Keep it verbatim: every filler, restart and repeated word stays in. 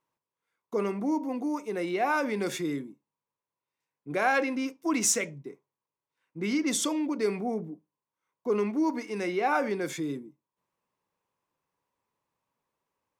kono mbuubu ngu ina yaawi no feewi. Ngaari ndi ɓuri segde, ndi yiɗi songude mbuubu, kono mbuubu ina yaawi no feewi.